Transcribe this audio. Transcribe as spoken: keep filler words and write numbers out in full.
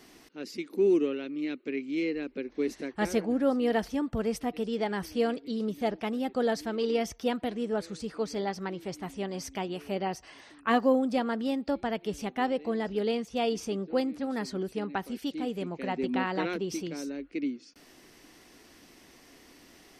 Aseguro mi oración por esta querida nación y mi cercanía con las familias que han perdido a sus hijos en las manifestaciones callejeras. Hago un llamamiento para que se acabe con la violencia y se encuentre una solución pacífica y democrática a la crisis.